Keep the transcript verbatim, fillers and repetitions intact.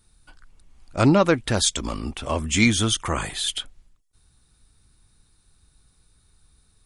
Another testament of Jesus Christ.